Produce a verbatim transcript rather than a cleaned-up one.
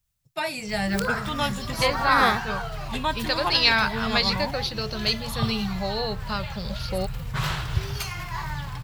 país já, já foi tudo nós do Exato. Então, assim, a, uma dica que eu te dou também, pensando em roupa, conforto.